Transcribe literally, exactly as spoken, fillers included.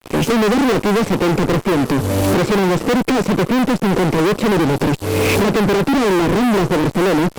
Gas de humedad relativa setenta por ciento. Presión atmosférica setecientos cincuenta y ocho milímetros. La temperatura en las Ramblas de Barcelona